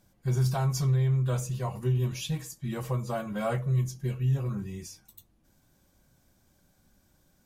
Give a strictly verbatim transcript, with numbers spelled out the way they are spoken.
Es ist anzunehmen, dass sich auch William Shakespeare von seinen Werken inspirieren ließ.